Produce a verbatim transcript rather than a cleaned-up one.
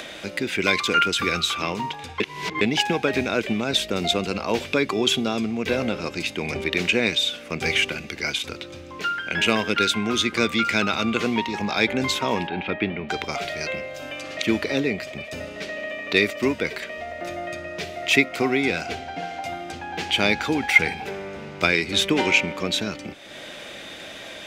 Vielleicht so etwas wie ein Sound, der nicht nur bei den alten Meistern, sondern auch bei großen Namen modernerer Richtungen wie dem Jazz von Bechstein begeistert. Ein Genre, dessen Musiker wie keine anderen mit ihrem eigenen Sound in Verbindung gebracht werden. Duke Ellington, Dave Brubeck, Chick Corea, John Coltrane bei historischen Konzerten.